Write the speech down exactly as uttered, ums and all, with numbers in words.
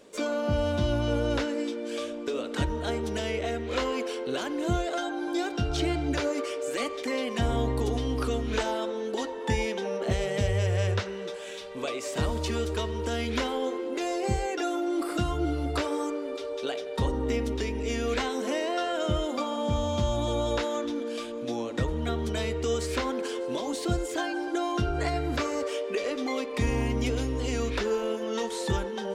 Tựa thân anh này em ơi, làn hơi ấm nhất trên đời, rét thế nào cũng không làm buốt tim em. Vậy sao chưa cầm tay nhau để đông không còn, lạnh con tim tình yêu đang héo hon. Mùa đông năm nay tô son màu xuân xanh đón em về, để môi kề những yêu thương lúc xuân